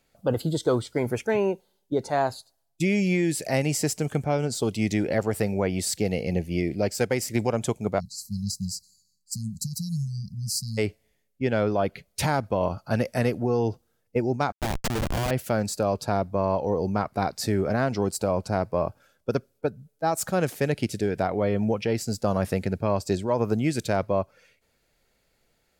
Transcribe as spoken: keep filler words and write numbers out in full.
But if you just go screen for screen, you test. Do you use any system components, or do you do everything where you skin it in a view? Like, so basically what I'm talking about is, so say, you know, like tab bar, and it, and it will it will map that to an iPhone style tab bar, or it will map that to an Android style tab bar. But the, but that's kind of finicky to do it that way. And what Jason's done, I think, in the past is rather than use a tab bar,